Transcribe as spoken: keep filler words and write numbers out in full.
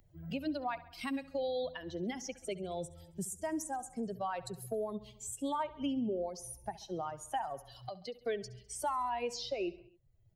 Given the right chemical and genetic signals, the stem cells can divide to form slightly more specialized cells of different size, shape,